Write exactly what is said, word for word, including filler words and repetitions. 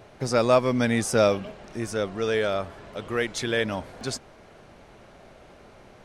Because I love him and he's a, he's a really a, a great Chileno. Just